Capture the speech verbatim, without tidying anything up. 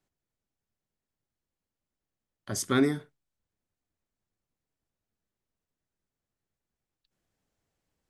اسبانيا.